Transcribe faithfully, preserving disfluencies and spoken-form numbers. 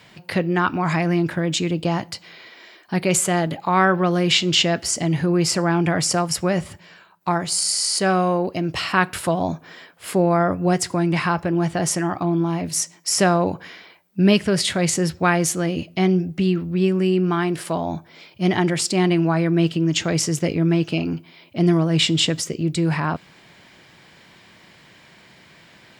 could not more highly encourage you to get. Like I said, our relationships and who we surround ourselves with are so impactful for what's going to happen with us in our own lives. So make those choices wisely and be really mindful in understanding why you're making the choices that you're making in the relationships that you do have.